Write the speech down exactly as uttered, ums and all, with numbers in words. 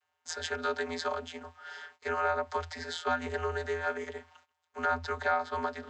sacerdote misogino che non ha rapporti sessuali che non ne deve avere. Un altro caso, ma di